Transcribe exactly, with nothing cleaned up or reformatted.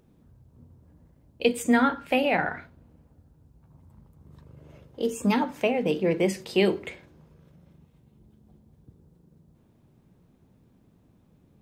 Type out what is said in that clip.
It's not fair. It's not fair that you're this cute.